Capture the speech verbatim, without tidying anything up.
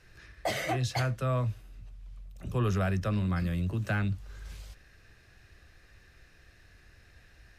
És hát a kolozsvári tanulmányaink után